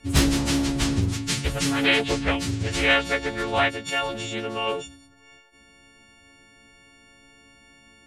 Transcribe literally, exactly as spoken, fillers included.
If a financial problem is the aspect of your life that challenges you the most,